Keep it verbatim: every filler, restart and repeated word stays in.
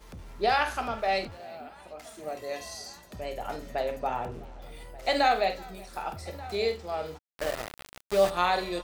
Ja, ga maar bij de stewardess, bij, de, bij een balie. En daar werd het niet geaccepteerd, want uh, Johari